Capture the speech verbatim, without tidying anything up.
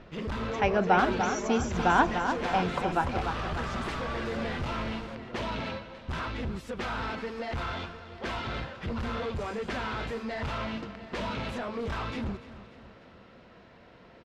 Tiger Balm, Cyst Bath, and Covato. Tell me how can you